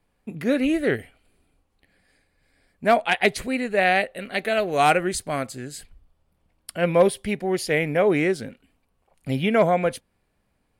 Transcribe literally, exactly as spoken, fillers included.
good either. Now, I, I tweeted that, and I got a lot of responses, and most people were saying, no, he isn't. And you know how much